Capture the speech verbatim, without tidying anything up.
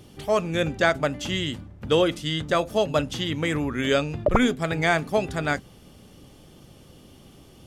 ถอนเงินจากบัญชีโดยที่เจ้าของบัญชีไม่รู้เรื่องหรือพนักงานของธนาคาร